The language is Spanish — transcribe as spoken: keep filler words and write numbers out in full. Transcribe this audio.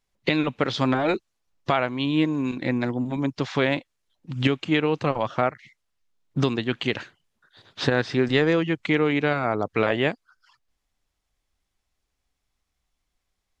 En lo personal, para mí en, en algún momento fue, yo quiero trabajar donde yo quiera. O sea, si el día de hoy yo quiero ir a la playa,